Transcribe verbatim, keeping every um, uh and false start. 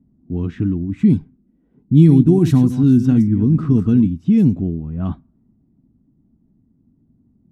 我是鲁迅，你有多少次在语文课本里见过我呀？